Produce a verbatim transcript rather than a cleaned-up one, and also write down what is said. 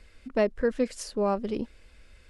by perfect suavity.